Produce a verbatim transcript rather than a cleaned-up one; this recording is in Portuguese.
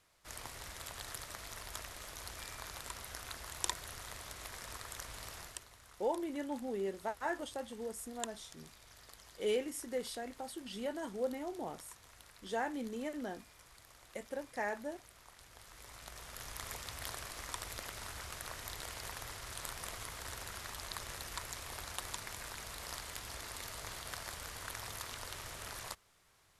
Ô menino rueiro, vai gostar de rua assim lá na China. Ele, se deixar, ele passa o dia na rua, nem almoça. Já a menina é trancada.